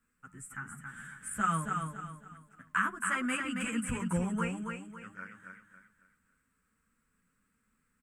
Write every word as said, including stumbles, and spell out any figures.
this time. So, so I would say maybe get into a goal weight.